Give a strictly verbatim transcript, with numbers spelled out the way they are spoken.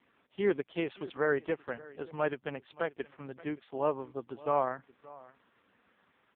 Here the case was very different, as might have been expected from the Duke's love of the bizarre.